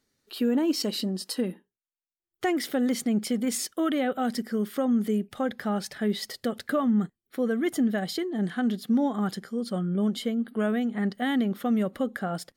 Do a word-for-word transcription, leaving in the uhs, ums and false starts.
Q and A sessions too. Thanks for listening to this audio article from the podcast host dot com. For the written version and hundreds more articles on launching, growing and earning from your podcast,